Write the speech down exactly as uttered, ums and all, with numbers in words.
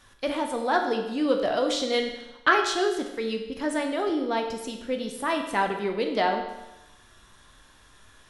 It has a lovely view of the ocean, and I chose it for you because I know you like to see pretty sights out of your window.